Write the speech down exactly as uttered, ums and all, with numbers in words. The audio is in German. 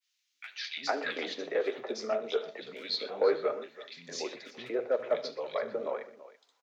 Anschließend errichtete man das Gebiet mit Häusern in modifizierter Plattenbauweise neu.